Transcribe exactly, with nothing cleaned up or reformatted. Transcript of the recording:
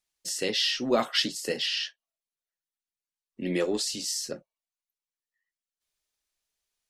sèche ou archi-sèche. Numéro six.